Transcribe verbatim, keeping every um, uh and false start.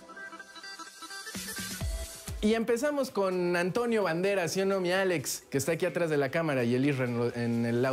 Y empezamos con Antonio Banderas, ¿sí o no, mi Alex? Que está aquí atrás de la cámara y el Isra en el audio.